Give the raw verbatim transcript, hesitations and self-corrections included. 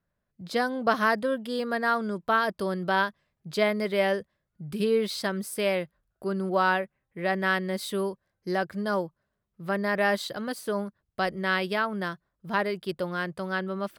ꯖꯪ ꯕꯍꯥꯗꯨꯔꯒꯤ ꯃꯅꯥꯎꯅꯨꯄꯥ ꯑꯇꯣꯟꯕ ꯖꯦꯅꯔꯦꯜ ꯙꯤꯔ ꯁꯝꯁꯦꯔ ꯀꯨꯟꯋꯔ ꯔꯥꯅꯥꯅꯁꯨ ꯂꯈꯅꯧ, ꯕꯅꯥꯔꯁ ꯑꯃꯁꯨꯡ ꯄꯠꯅꯥ ꯌꯥꯎꯅ ꯚꯥꯔꯠꯀꯤ ꯇꯣꯉꯥꯟ ꯇꯣꯉꯥꯟꯕ ꯃꯐꯝ